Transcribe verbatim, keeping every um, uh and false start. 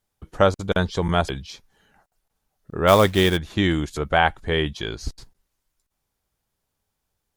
the presidential message relegated Hughes to the back pages.